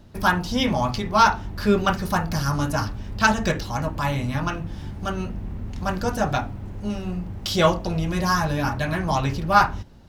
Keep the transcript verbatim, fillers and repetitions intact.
ฟันที่หมอคิดว่าคือมันคือฟันกรามมาจ้ะถ้าถ้าเกิดถอนออกไปอย่างเงี้ยมันมันมันก็จะแบบอืมเคี้ยวตรงนี้ไม่ได้เลยอ่ะดังนั้นหมอเลยคิดว่า